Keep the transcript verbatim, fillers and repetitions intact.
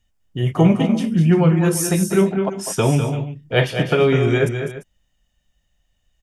E como que a gente vivia uma vida sem preocupação? Eu acho que talvez essa